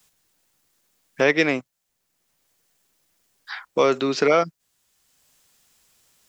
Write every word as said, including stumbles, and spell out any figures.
है कि नहीं? और दूसरा,